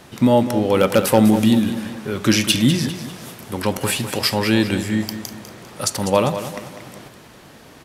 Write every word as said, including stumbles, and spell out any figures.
Pour la plateforme mobile euh, que j'utilise, donc j'en profite pour changer de vue à cet endroit-là.